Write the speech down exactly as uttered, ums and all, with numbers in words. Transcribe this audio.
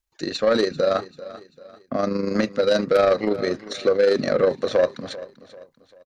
valida on mitmed N B A klubid Sloveenia Euroopas vaatamas.